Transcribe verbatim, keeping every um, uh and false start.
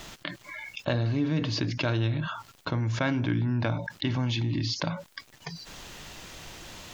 Elle rêvait de cette carrière comme fan de Linda Evangelista.